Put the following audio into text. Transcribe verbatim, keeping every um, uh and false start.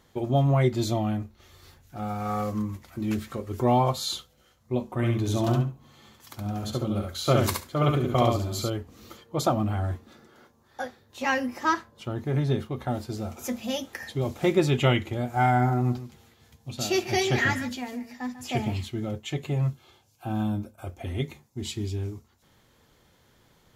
a one-way design, um, and you've got the grass, block green design. Uh, let's have a look. So, let's have a look at the cars then. So, what's that one, Harry? A Joker. Joker? Who's this? What character is that? It's a pig. So we've got a pig as a Joker, and what's that? Chicken, a chicken as a Joker too. Chicken. So we've got a chicken and a pig, which is a